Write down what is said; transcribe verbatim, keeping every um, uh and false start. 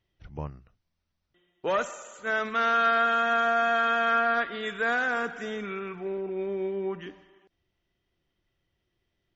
Bonn. وَالسَّمَاءِ ذَاتِ الْبُرُوجِ